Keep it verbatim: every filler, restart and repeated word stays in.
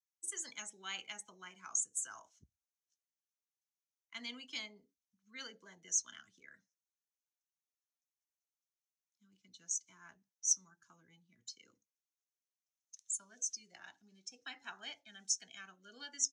this isn't as light as the lighthouse itself. And then we can really blend this one out here. And we can just add some more color in here too. So let's do that. I'm going to take my palette and I'm just going to add a little of this